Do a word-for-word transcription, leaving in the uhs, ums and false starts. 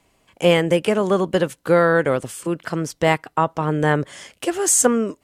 and they get a little bit of GERD or the food comes back up on them, give us some